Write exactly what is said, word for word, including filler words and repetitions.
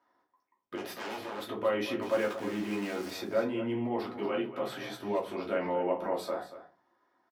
Представитель, выступающий по порядку ведения заседания, не может говорить по существу обсуждаемого вопроса.